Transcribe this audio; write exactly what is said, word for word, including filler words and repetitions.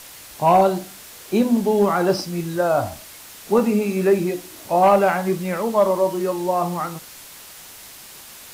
قال امضوا على اسم الله وبه إليه. قال عن ابن عمر رضي الله عنه